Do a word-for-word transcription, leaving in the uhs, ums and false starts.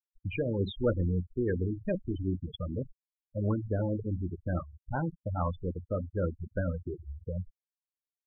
Michel was sweating with fear, but he kept his weakness under and went down into the town, past the house where the club judge had barricaded himself.